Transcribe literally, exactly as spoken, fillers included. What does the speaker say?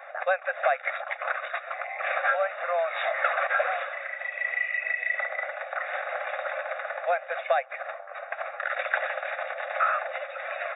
Plant the spike. Deploying drone. Plant the spike.